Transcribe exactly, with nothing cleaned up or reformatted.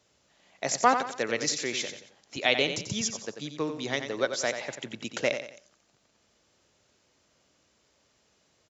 As part of the registration, the identities of the people behind the website have to be declared.